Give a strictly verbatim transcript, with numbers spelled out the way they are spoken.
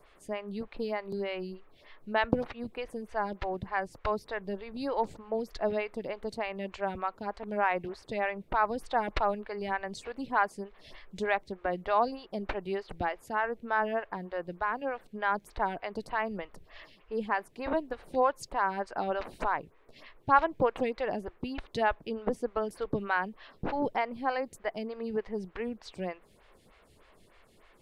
in U K and U A E. Member of U K Censor Board has posted the review of most awaited entertainer drama Katamarayudu, starring power star Pawan Kalyan and Shruti Haasan, directed by Dolly and produced by Sarath Marar under the banner of North Star Entertainment. He has given the four stars out of five. Pawan, portrayed as a beefed-up, invisible Superman who annihilates the enemy with his brute strength.